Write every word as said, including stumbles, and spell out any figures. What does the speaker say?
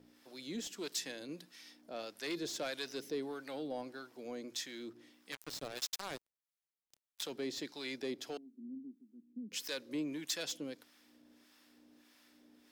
we used to attend, uh, they decided that they were no longer going to emphasize tithing. So basically, they told the members of the church that being New Testament